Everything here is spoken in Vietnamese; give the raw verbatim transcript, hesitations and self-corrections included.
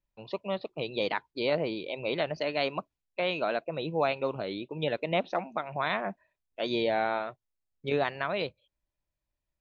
tần suất nó xuất hiện dày đặc vậy á, thì em nghĩ là nó sẽ gây mất cái gọi là cái mỹ quan đô thị cũng như là cái nếp sống văn hóa. Tại vì ờ, như anh nói đi,